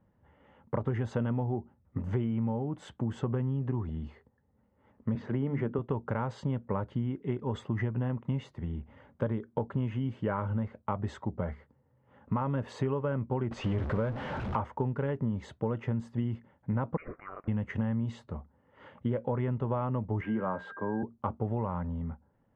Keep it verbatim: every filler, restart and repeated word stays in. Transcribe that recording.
protože se nemohu vyjmout z působení druhých. Myslím, že toto krásně platí i o služebném kněžství, tedy o kněžích, jáhnech a biskupech. Máme v silovém poli církve a v konkrétních společenstvích naprosto jedinečné místo. Je orientováno boží láskou a povoláním.